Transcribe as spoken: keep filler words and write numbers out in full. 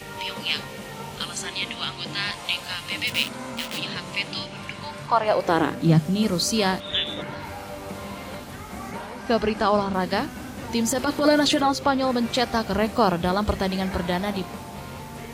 Pyongyang. Alasannya dua anggota D K P B B yang punya hak veto mendukung Korea Utara, yakni Rusia. Ke berita olahraga, tim sepak bola nasional Spanyol mencetak rekor dalam pertandingan perdana di